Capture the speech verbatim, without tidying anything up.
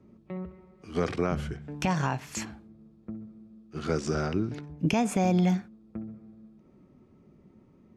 غرافة carafe غزال gazelle